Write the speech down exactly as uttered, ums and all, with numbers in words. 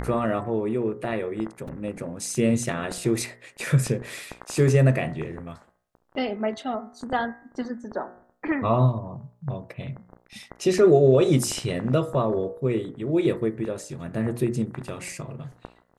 装，然后又带有一种那种仙侠修仙，就是修仙的感觉，是吗？对，没错，是这样，就是这种。哦，OK。其实我我以前的话，我会我也会比较喜欢，但是最近比较少了。